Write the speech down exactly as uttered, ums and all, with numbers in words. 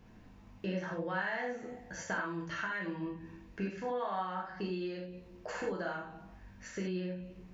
It was some time before he could see